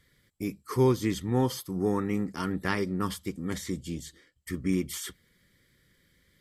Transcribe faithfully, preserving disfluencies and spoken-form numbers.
It causes most warning and diagnostic messages to be displayed.